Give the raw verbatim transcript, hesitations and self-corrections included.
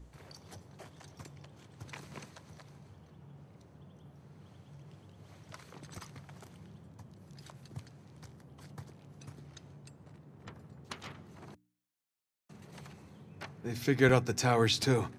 They figured out the towers too.